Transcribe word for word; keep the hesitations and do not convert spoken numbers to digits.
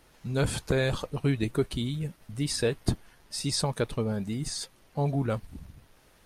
neuf TER rue des Coquilles, dix-sept, six cent quatre-vingt-dix, Angoulins